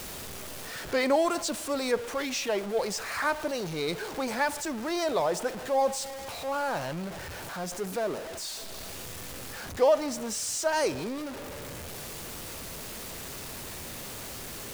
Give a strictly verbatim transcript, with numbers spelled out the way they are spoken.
But in order to fully appreciate what is happening here, we have to realize that God's plan has developed. God is the same